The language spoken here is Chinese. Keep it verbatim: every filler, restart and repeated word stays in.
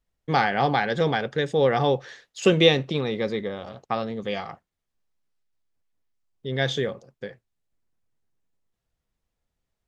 买，然后买了之后买了 Play 四，然后顺便订了一个这个他的那个 V R，应该是有的，对。